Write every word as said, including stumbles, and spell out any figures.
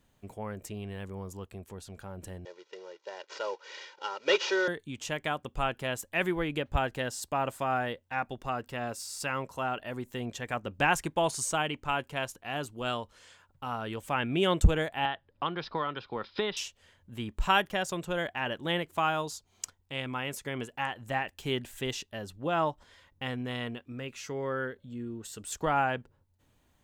in quarantine and everyone's looking for some content and everything like that. So uh, make sure you check out the podcast everywhere you get podcasts, Spotify, Apple Podcasts, SoundCloud, everything. Check out the Basketball Society podcast as well. Uh, you'll find me on Twitter at underscore underscore fish, the podcast on Twitter at Atlantic Files, and my Instagram is at that kid fish as well. And then make sure you subscribe,